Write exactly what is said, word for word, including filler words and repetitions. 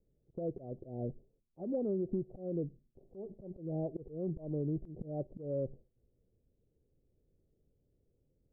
strikeout guy. I'm wondering if he's trying to sort something out with Aaron Bummer and Ethan Katz where